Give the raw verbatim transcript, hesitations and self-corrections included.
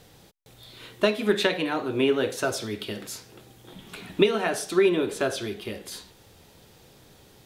Thank you for checking out the Miele accessory kits. Miele has three new accessory kits.